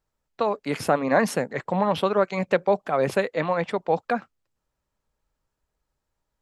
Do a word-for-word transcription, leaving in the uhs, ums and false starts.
y examinarse. Es como nosotros aquí en este podcast, a veces hemos hecho podcast